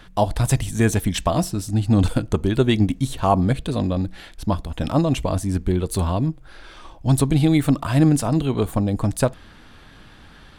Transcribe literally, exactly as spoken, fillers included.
auch tatsächlich sehr, sehr viel Spaß. Es ist nicht nur der Bilder wegen, die ich haben möchte, sondern es macht auch den anderen Spaß, diese Bilder zu haben. Und so bin ich irgendwie von einem ins andere über, von den Konzerten